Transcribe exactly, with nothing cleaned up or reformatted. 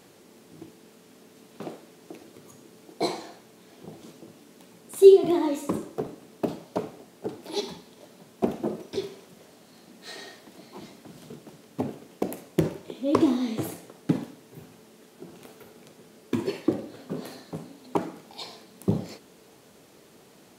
See you guys. Hey guys.